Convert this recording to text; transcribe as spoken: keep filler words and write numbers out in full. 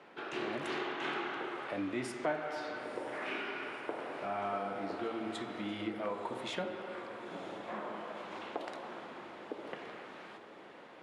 Right. And this part uh, is going to be our coffee shop.